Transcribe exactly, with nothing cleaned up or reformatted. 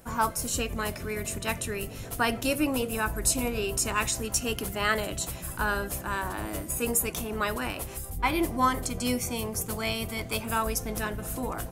helped to shape my career trajectory by giving me the opportunity to actually take advantage of uh, things that came my way. I didn't want to do things the way that they had always been done before.